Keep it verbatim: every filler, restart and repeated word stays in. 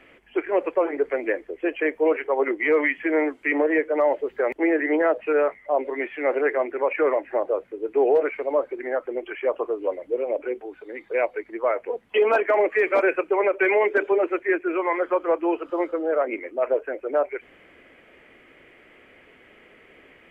să fie o totală independență. Se zice ecologic Cavaliuc. Eu îi țin în primărie că n-am să stea. Mâine dimineață am promisiunea de lei, că am întrebat și eu, am sunat astăzi, de două ore și am rămas că dimineața merge și ea toată zona. Bărâna, Brebu, Sămenic, Rea, pe Crivaia, tot. Ei merg cam în fiecare săptămână pe munte până să fie sezonul. Am mers toată la două săptămâni că nu era nimeni. N-avea sens să meargă.